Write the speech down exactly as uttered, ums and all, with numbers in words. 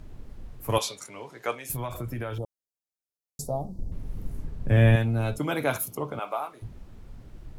Verrassend genoeg. Ik had niet verwacht dat hij daar zo staan. En uh, toen ben ik eigenlijk vertrokken naar Bali.